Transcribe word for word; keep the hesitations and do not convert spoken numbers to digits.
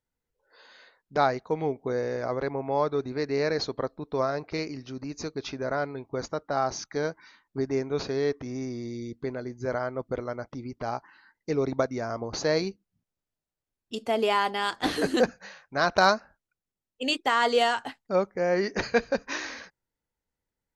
Dai, comunque avremo modo di vedere soprattutto anche il giudizio che ci daranno in questa task, vedendo se ti penalizzeranno per la natività e lo ribadiamo. Sei Italiana. nata? In Italia. Ok.